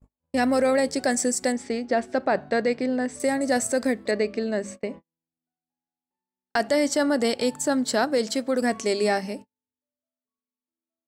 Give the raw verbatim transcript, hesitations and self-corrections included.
ह्या मुरवड्याची कन्सिस्टन्सी जास्त पातळ देखील नसते आणि जास्त घट्ट देखील नसते। आता ह्याच्यामध्ये एक चमचा वेलची पूड घातलेली आहे।